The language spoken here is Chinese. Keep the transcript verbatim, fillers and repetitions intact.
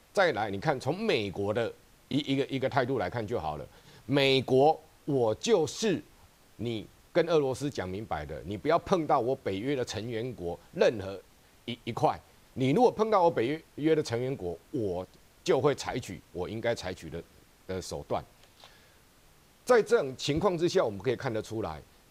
再来，你看从美国的一一个一个态度来看就好了。美国，我就是你跟俄罗斯讲明白的，你不要碰到我北约的成员国任何一一块。你如果碰到我北约的成员国，我就会采取我应该采取的的手段。在这种情况之下，我们可以看得出来，